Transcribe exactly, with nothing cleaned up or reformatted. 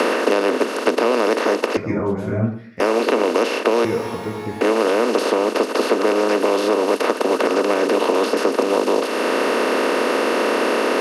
يعني بتهون عليك حاجات كتير أوي فاهم. يعني ممكن مبقاش طايق خطيبتي في يوم من الأيام، بس لو انت تتصل بيا إن أنا بهزر وبضحك وبكلمها عادي وخلاص، كده الموضوع